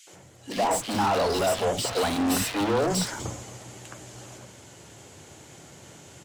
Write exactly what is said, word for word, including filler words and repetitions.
That's not a level playing field.